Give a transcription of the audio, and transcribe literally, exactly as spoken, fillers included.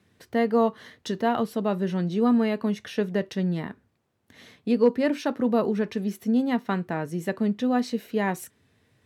tego, czy ta osoba wyrządziła mu jakąś krzywdę, czy nie. Jego pierwsza próba urzeczywistnienia fantazji zakończyła się fiaskiem.